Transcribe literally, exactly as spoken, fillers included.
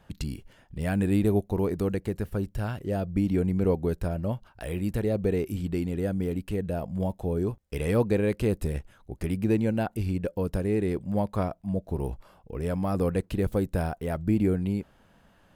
nĩ yanĩrĩire gũkorwo ĩthondekete baita ya birioni mĩrongo ĩtano arĩ rita rĩa mbere ihinda-inĩ rĩa mĩeri kenda mwaka ũyũ, ĩrĩa yongererekete gũkĩringithanio na ihinda o ta rĩrĩ mwaka mũkũrũ ũrĩa mathondekire baita ya birioni